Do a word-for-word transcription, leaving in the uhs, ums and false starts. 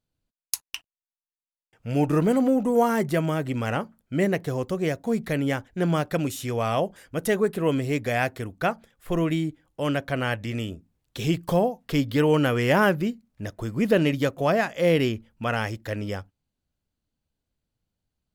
Mũndũrũme na mũndũ wanja magimara mena kĩhoto gĩa kũhikania na maka mũciĩ wao mategwĩkĩrwo mĩhĩnga ya kĩruka, bũrũri ona kana ndini. Kĩhiko kĩingĩrwo na wĩyathi na kũiguithanĩria kwa aya erĩ marahikania.